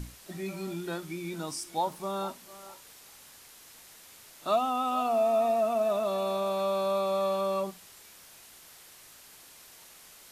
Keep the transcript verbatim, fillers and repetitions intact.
الذين اصطفى آه